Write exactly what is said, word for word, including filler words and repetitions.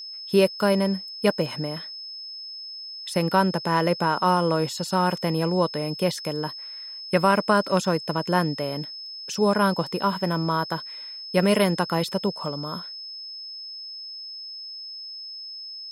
hiekkainen ja pehmeä. Sen kantapää lepää aalloissa saarten ja luotojen keskellä, ja varpaat osoittavat länteen, suoraan kohti Ahvenanmaata ja meren takaista Tukholmaa.